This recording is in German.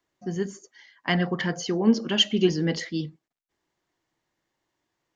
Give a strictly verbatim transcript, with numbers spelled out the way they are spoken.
besitzt eine Rotations- oder Spiegelsymmetrie.